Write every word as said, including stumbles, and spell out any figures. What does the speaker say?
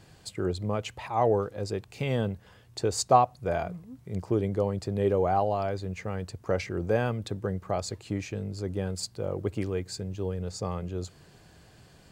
as much power as it can to stop that, mm-hmm. including going to NATO allies and trying to pressure them to bring prosecutions against uh, WikiLeaks and Julian Assange as